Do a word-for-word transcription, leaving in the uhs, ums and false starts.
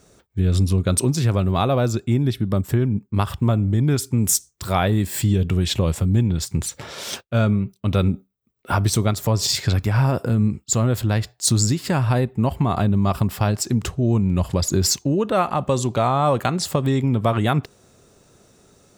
Wir sind so ganz unsicher, weil normalerweise ähnlich wie beim Film macht man mindestens drei, vier Durchläufe, mindestens. Ähm, und dann habe ich so ganz vorsichtig gesagt, ja, ähm, sollen wir vielleicht zur Sicherheit nochmal eine machen, falls im Ton noch was ist. Oder aber sogar ganz verwegene Variante.